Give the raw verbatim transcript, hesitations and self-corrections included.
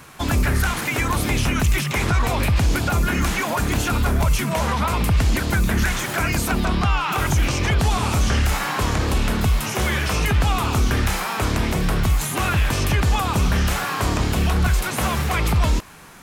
Кацапські розмішують кишки дороги, видавлюють його дівчата в очі ворогам. Їх певних вже чекає сатана. Бачиш, Чіпаш, чуєш, Чіпаш, знаєш, Чіпаш, от так сказав батько.